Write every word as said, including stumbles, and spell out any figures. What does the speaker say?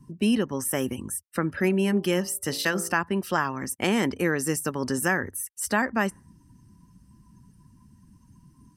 beatable savings. From premium gifts to show-stopping flowers and irresistible desserts. Start by